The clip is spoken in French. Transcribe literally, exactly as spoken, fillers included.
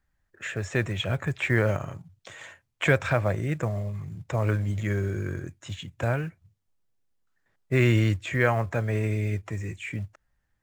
Je sais déjà que tu as tu as travaillé dans dans le milieu digital et tu as entamé tes études